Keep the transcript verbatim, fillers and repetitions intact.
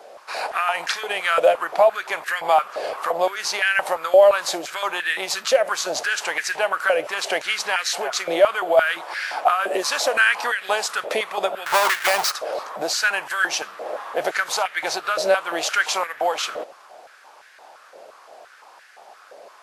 Uh, including uh, that Republican from uh, from Louisiana, from New Orleans, who's voted in. He's in Jefferson's district. It's a Democratic district. He's now switching the other way. Uh, is this an accurate list of people that will vote against the Senate version if it comes up, because it doesn't have the restriction on abortion?